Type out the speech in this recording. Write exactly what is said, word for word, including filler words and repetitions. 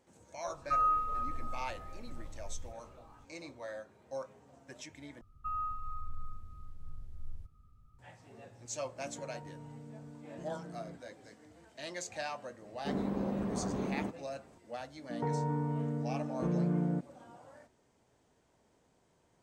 far better than you can buy at any retail store, anywhere, or that you can even. And so that's what I did. Horn, uh, the, the Angus cow bred to a Wagyu bull produces half-blood Wagyu Angus, a lot of marbling,